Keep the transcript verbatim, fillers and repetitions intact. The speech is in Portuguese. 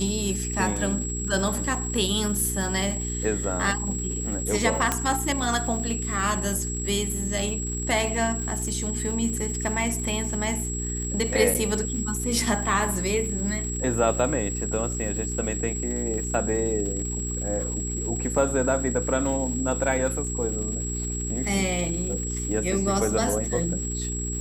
fugir, ficar tranquila, não ficar tensa, né? Exato. Ah, você já gosto. Passa uma semana complicada, às vezes, aí pega, assiste um filme e você fica mais tensa, mais depressiva é. do que você já tá, às vezes, né? Exatamente. Então, assim, a gente também tem que saber é, o, que, o que fazer da vida pra não, não atrair essas coisas, né? Enfim, é, e eu gosto bastante. Boa é importante.